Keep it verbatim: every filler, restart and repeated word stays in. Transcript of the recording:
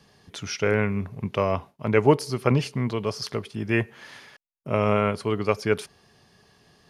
zu stellen und da an der Wurzel zu vernichten. So, das ist, glaube ich, die Idee. Äh, es wurde gesagt, sie hat